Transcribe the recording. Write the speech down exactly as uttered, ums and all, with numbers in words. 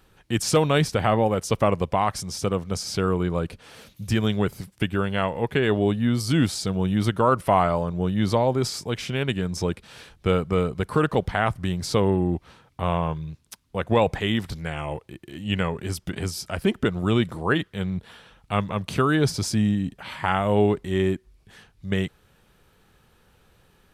it's so nice to have all that stuff out of the box instead of necessarily like dealing with figuring out, okay, we'll use Zeus and we'll use a guard file and we'll use all this like shenanigans. Like the the the critical path being so um like well paved now, you know, is has I think been really great, and I'm I'm curious to see how it make